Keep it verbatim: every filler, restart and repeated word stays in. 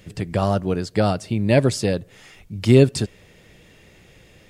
to God what is God's. He never said, give to